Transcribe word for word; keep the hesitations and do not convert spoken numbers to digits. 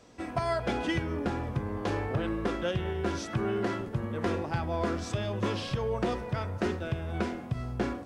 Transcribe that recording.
Barbecue when the day is through, and we'll have ourselves a sure enough country dance.